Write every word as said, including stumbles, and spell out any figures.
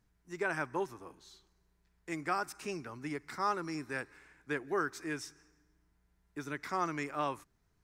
You got to have both of those. In God's kingdom, the economy that, that works is, is an economy of